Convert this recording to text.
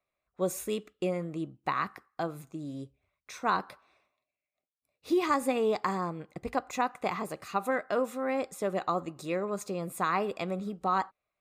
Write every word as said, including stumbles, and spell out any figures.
will sleep in the back of the truck. He has a um, a pickup truck that has a cover over it so that all the gear will stay inside. And then he bought